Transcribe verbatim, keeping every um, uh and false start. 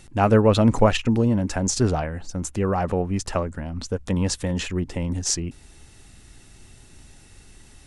Now there was unquestionably an intense desire, since the arrival of these telegrams, that Phineas Finn should retain his seat.